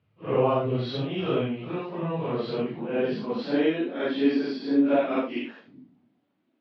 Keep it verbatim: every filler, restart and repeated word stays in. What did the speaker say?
Probando el sonido del micrófono con los auriculares Bose H S sesenta Aptic.